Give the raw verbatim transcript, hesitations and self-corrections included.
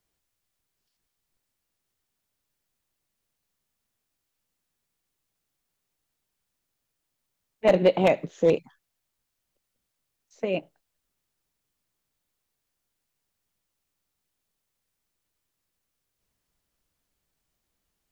Perde- eh, sì, sì.